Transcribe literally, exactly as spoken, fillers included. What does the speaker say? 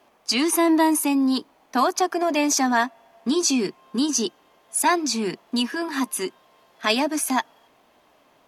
じゅうさんばん線に到着の電車はにじゅうにじさんじゅうにふん発はやぶさ。